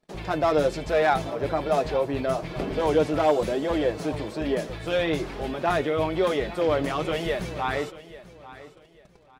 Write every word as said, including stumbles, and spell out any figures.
看到的是这样，我就看不到球屏了，所以我就知道我的右眼是主视眼，所以我们待会就用右眼作为瞄准眼来。